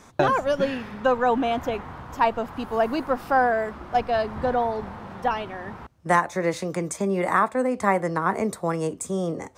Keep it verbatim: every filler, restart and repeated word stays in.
Not really the romantic type of people. Like, we prefer like a good old diner. That tradition continued after they tied the knot in twenty eighteen.